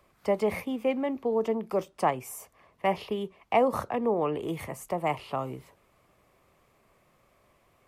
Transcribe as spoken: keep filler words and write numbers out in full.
Dydych chi ddim yn bod yn gwrtais, felly ewch yn ôl i'ch ystafelloedd.